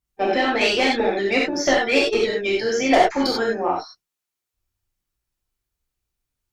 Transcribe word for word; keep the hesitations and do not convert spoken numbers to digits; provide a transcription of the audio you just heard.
On permet également de mieux conserver et de mieux doser la poudre noire.